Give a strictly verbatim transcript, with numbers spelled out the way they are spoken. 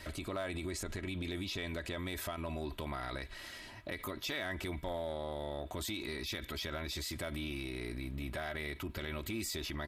particolari di questa terribile vicenda che a me fanno molto male. Ecco, c'è anche un po' così, eh, certo c'è la necessità di, di, di dare tutte le notizie, ci